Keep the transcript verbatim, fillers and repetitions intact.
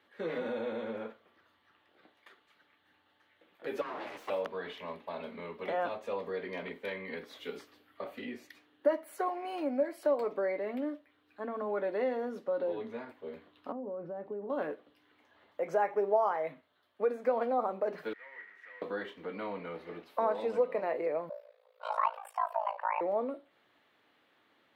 It's always a celebration on Planet Moo, but yeah. It's not celebrating anything, it's just a feast. That's so mean, they're celebrating. I don't know what it is, but... Well, exactly. Oh, well, exactly what? Exactly why? What is going on, but... There's always a celebration, but no one knows what it's for. Oh, she's looking at you. I can still bring the great one.